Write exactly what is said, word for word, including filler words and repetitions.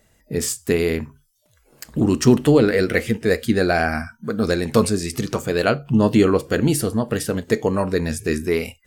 este Uruchurtu, el, el regente de aquí de la, bueno, del entonces Distrito Federal, no dio los permisos, ¿no? Precisamente con órdenes desde,